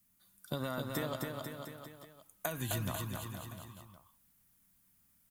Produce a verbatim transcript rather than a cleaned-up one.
Ad ɛeddiɣ ad gneɣ.